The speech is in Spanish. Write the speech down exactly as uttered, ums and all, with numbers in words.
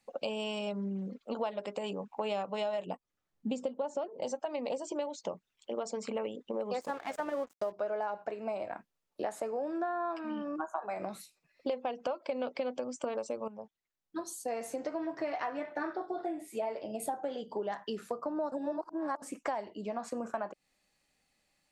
Em, igual lo que te digo, voy a, voy a verla. ¿Viste el Guasón? Esa también, esa sí me gustó. El Guasón sí la vi y me gustó. Esa, esa me gustó, pero la primera. La segunda, mm, más o menos. ¿Le faltó que no, que no te gustó de la segunda? No sé, siento como que había tanto potencial en esa película y fue como un, como un musical y yo no soy muy fanática.